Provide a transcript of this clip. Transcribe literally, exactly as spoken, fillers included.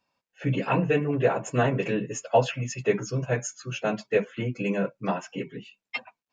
Für die Anwendung der Arzneimittel ist ausschließlich der Gesundheitszustand der Pfleglinge maßgeblich.